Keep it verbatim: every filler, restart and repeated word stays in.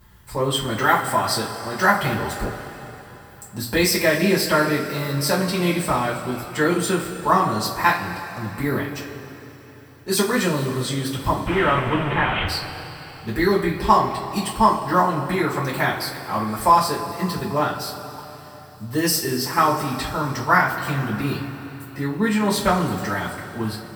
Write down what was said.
flows from a draft faucet when a draft handle is pulled. This basic idea started in seventeen eighty-five with Joseph Bramah's patent on the beer engine. This originally was used to pump beer out of wooden casks. The beer would be pumped, each pump drawing beer from the cask, out of the faucet and into the glass. This is how the term draft came to be. The original spelling of draft was